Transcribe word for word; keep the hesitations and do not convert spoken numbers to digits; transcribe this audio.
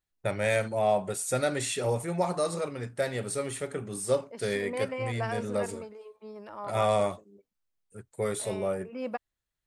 تمام. اه بس انا مش، هو فيهم واحدة اصغر من التانية بس انا مش فاكر بالظبط آه، الشمال كانت هي اللي مين اصغر من الاصغر. اليمين، اه، اصغر اه. من اليمين. كويس آه والله. ليه بقى؟